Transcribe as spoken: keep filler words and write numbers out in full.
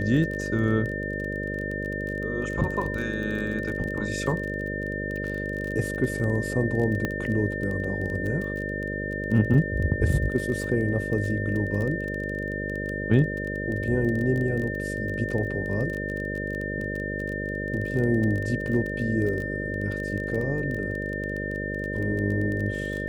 dites euh... Euh, Je peux avoir des, des propositions? Est-ce que c'est un syndrome de Claude Bernard Horner? Mhm. Est-ce que ce serait une aphasie globale? Oui. Ou bien une hémianopsie bitemporale? Ou bien une diplopie euh, verticale? Euh,